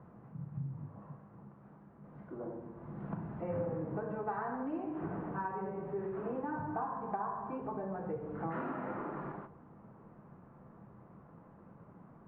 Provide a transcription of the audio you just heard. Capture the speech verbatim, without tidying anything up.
Eh, Don Giovanni, aria di Fiorellina, Batti Batti o Belmasetto.